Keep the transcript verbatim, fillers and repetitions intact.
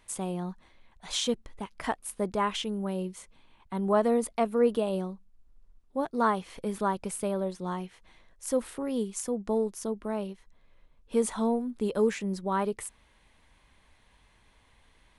sail, a ship that cuts the dashing waves and weathers every gale. What life is like a sailor's life, so free, so bold, so brave? His home, the ocean's wide expanse.